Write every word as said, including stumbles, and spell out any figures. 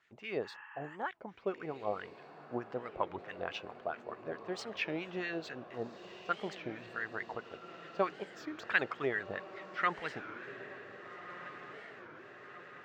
ideas are not completely aligned with the Republican national platform. There, there's some changes, and, and some things change very, very quickly. So it, it seems kind of clear that Trump wasn't